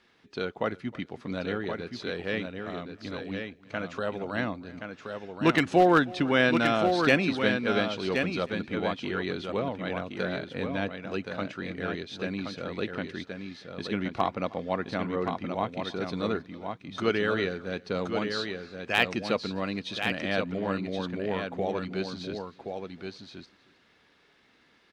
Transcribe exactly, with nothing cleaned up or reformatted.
Uh, quite a few people from that area that say, "Hey, um, you know, we kind of travel around and kind of travel around." Looking forward to when uh, Stenny's eventually opens up in the Pewaukee area as well, right out there in that Lake Country area. Stenny's uh, Lake Country is going to be popping up on Watertown Road in Pewaukee, so that's another good area that uh, once that gets up and running, it's just going to add more and more and more quality businesses. Quality businesses.